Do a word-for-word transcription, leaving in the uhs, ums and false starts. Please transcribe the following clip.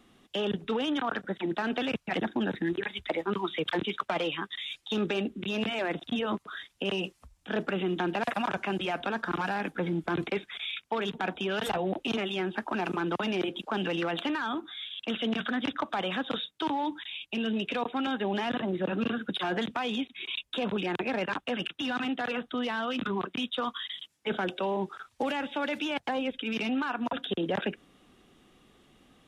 el dueño o representante legal de la Fundación Universitaria San José, Francisco Pareja, quien ven, viene de haber sido eh, representante de la Cámara, candidato a la Cámara de Representantes por el partido de la U en alianza con Armando Benedetti cuando él iba al Senado. El señor Francisco Pareja sostuvo en los micrófonos de una de las emisoras más escuchadas del país que Juliana Guerrera efectivamente había estudiado y, mejor dicho, le faltó jurar sobre piedra y escribir en mármol que ella efectivamente